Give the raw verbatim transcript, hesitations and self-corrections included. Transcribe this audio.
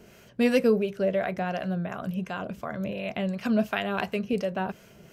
maybe like a week later I got it in the mail and he got it for me. And come to find out, I think he did that